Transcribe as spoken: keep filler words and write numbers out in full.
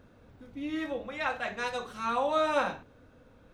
พี่ผมไม่อยากแต่งงานกับเขาอะ